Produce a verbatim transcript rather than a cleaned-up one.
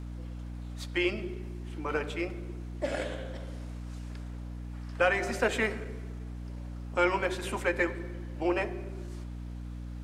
spini și mărăcini, dar există și în lume și suflete bune,